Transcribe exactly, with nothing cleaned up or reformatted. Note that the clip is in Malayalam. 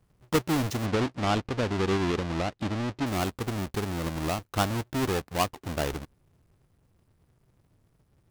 മുപ്പത്തിയഞ്ച് മുതൽ നാൽപ്പത് അടി വരെ ഉയരമുള്ള ഇരുന്നൂറ്റി നാൽപ്പത് മീറ്റർ നീളമുള്ള കനോപ്പി റോപ്പ് വാക്ക് ഉണ്ടായിരുന്നു.